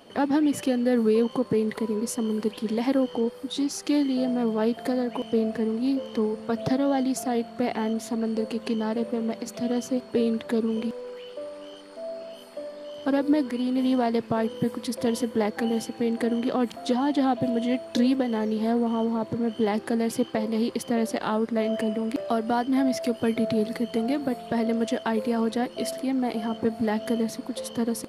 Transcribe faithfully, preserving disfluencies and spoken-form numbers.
अब हम इसके अंदर वेव को पेंट करेंगे, समुद्र की लहरों को, जिसके लिए मैं वाइट कलर को पेंट करूंगी। तो पत्थरों वाली साइड पे एंड समुद्र के किनारे पे मैं इस तरह से पेंट करूंगी। और अब मैं ग्रीनरी वाले पार्ट पे कुछ इस तरह से ब्लैक कलर से पेंट करूंगी। और जहाँ जहाँ पे मुझे ट्री बनानी है वहाँ वहाँ पे मैं ब्लैक कलर से पहले ही इस तरह से आउटलाइन कर लूँगी और बाद में हम इसके ऊपर डिटेल कर देंगे। बट पहले मुझे आइडिया हो जाए इसलिए मैं यहाँ पे ब्लैक कलर से कुछ इस तरह से